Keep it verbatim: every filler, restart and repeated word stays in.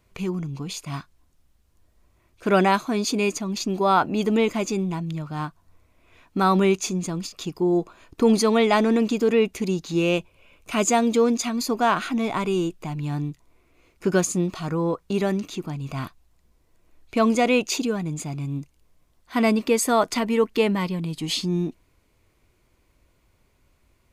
배우는 곳이다. 그러나 헌신의 정신과 믿음을 가진 남녀가 마음을 진정시키고 동정을 나누는 기도를 드리기에 가장 좋은 장소가 하늘 아래에 있다면 그것은 바로 이런 기관이다. 병자를 치료하는 자는 하나님께서 자비롭게 마련해 주신